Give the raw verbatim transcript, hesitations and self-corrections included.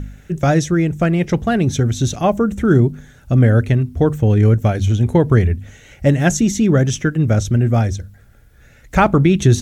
Advisory and financial planning services offered through American Portfolio Advisors Incorporated, an S E C registered investment advisor. Copper Beech's